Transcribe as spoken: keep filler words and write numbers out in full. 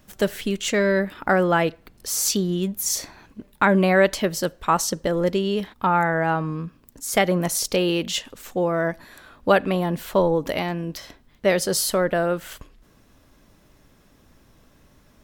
The future are like seeds. Our narratives of possibility are um, setting the stage for what may unfold. And there's a sort of